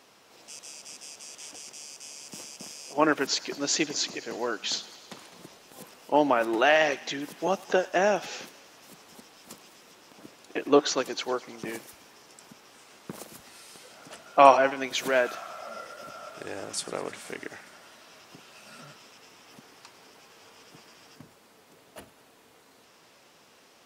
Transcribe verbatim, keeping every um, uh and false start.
I wonder if it's, let's see if it's, if it works. Oh my lag, dude, what the F? It looks like it's working, dude. Oh, everything's red. Yeah, that's what I would figure.